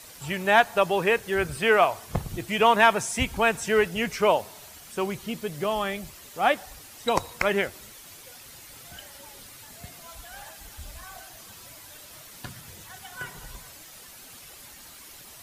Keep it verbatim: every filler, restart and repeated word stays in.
You net, double hit, you're at zero. If you don't have a sequence, you're at neutral. So we keep it going, right? Let's go, right here.